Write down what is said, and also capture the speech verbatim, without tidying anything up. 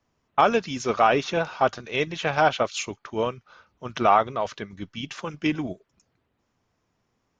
Alle diese Reiche hatten ähnliche Herrschaftsstrukturen und lagen auf dem Gebiet von Belu.